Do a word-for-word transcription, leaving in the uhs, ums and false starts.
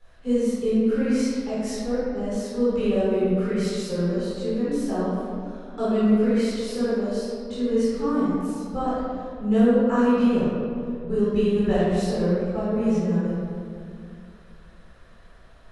His increased expertness will be of increased service to himself, of increased service to his clients, but no idea will be the better served by reason of it.